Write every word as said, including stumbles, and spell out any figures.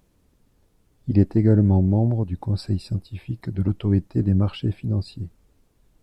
Il est également membre du conseil scientifique de l'Autorité des marchés financiers.